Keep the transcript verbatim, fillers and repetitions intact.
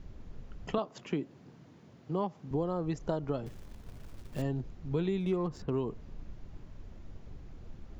Club Street, North Buona Vista Drive, and Belilios Road.